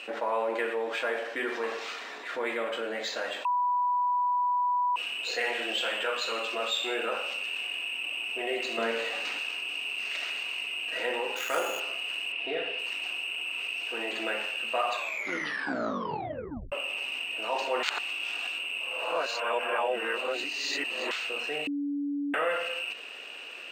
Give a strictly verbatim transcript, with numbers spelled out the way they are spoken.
file and get it all shaped beautifully before you go on to the next stage. Sanded and shaped up so it's much smoother. We need to make the handle at the front here. We need to make the butt. And the whole point is oh, it's now how old it was. It's the thing.